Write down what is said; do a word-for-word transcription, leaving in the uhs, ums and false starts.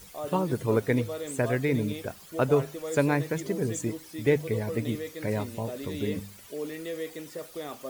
ꯐꯥꯜꯗ ꯊꯣꯛꯂꯛꯀꯅꯤ ꯁꯦꯇꯔꯗꯦ ꯅꯨꯃꯤꯠꯇ ꯑꯗꯣ ꯁꯉꯥꯏ ꯐꯦꯁꯇꯤꯚꯦꯜ ꯑꯁꯤ ꯗꯦꯠ ꯀꯌꯥꯗꯒꯤ ꯀꯌꯥ ꯐꯥꯎ ꯇꯧꯗꯣꯏꯅꯣ? ऑल इंडिया वैकेंसी आपको यहाँ पर